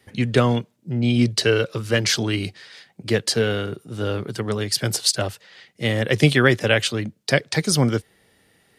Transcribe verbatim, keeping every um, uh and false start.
You don't need to eventually get to the the really expensive stuff. And I think you're right that actually tech, tech is one of the